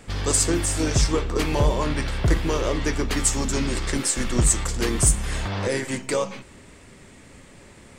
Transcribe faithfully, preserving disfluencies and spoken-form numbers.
Was hältst du? Ich rap immer an Beat. Pick mal an, Digga, Beats, wo du nicht klingst, wie du so klingst. Ey, wie Gott.